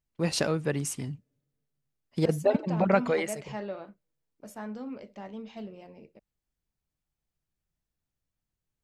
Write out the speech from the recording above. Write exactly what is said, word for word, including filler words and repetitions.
وحشه قوي باريس يعني. هي بس تبان برضه من بره عندهم كويسه حاجات كده. حلوة. بس عندهم التعليم حلو يعني.